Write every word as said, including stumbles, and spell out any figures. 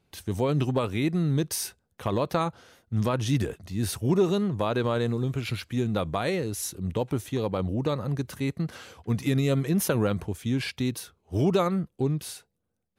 Wir wollen drüber reden mit Carlotta Nwajide. Die ist Ruderin, war bei den Olympischen Spielen dabei, ist im Doppelvierer beim Rudern angetreten und in ihrem Instagram-Profil steht Rudern und